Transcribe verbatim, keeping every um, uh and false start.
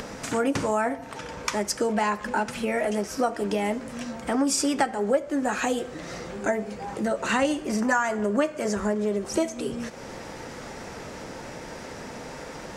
forty-four. Let's go back up here and let's look again. And we see that the width and the height are, the height is nine and the width is one hundred fifty.